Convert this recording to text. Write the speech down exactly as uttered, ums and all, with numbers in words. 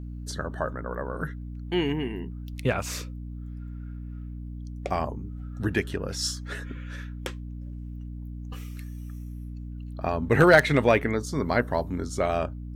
in her apartment or whatever. Mm-hmm. Yes. Um, ridiculous. um, but her reaction of like, and this isn't my problem, is uh,